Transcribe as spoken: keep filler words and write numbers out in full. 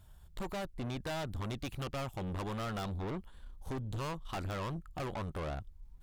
থকা তিনিটা ধ্বনি তীক্ষ্ণতাৰ সম্ভাৱনাৰ নাম হ'ল শুদ্ধ, সাধাৰণ আৰু অন্তৰা।